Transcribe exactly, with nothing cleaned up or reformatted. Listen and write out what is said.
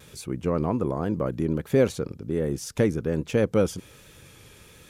So we join on the line by Dean McPherson, the D A's K Z N chairperson.